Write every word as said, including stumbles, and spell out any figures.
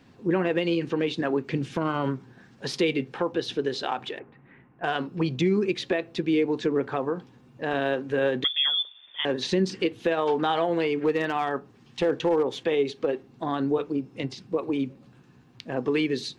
We don't have any information that would confirm a stated purpose for this object. Um, we do expect to be able to recover uh, the uh, since it fell not only within our territorial space, but on what we what we uh, believe is